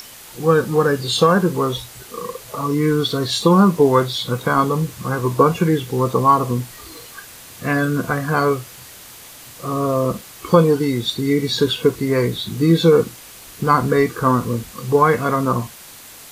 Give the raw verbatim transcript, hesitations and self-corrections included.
what what I decided was uh, I'll use, I still have boards, I found them, I have a bunch of these boards, a lot of them, and I have uh, plenty of these, the eighty-six fifty A's. These are not made currently. Why? I don't know.